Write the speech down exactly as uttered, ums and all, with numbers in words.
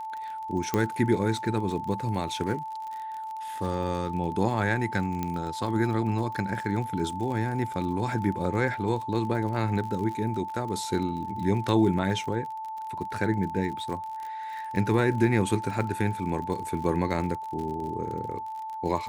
وشوية كي بي ايز كده بظبطها مع الشباب. فالموضوع يعني كان صعب جدا رغم ان هو كان اخر يوم في الاسبوع يعني، فالواحد بيبقى رايح اللي هو خلاص بقى يا جماعه هنبدا ويك اند وبتاع، بس ال- اليوم طول معايا شويه، فكنت خارج متضايق بصراحه. انت بقى إيه الدنيا، وصلت لحد فين في المرب... في البرمجه عندك و...